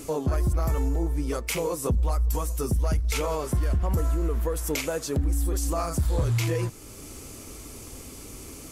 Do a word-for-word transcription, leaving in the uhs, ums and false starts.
But life's not a movie, our tours are blockbusters like Jaws. I'm a universal legend, we switch lives for a day.